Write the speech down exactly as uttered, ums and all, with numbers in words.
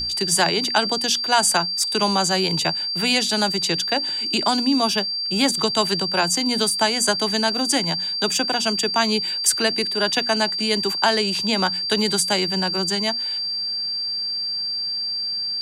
tych zajęć, albo też klasa, z którą ma zajęcia, wyjeżdża na wycieczkę i on, mimo że jest gotowy do pracy, nie dostaje za to wynagrodzenia. No przepraszam, czy pani w sklepie, która czeka na klientów, ale ich nie ma, to nie dostaje wynagrodzenia?